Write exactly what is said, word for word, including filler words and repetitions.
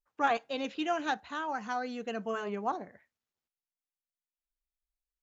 Right, and if you don't have power, how are you gonna boil your water?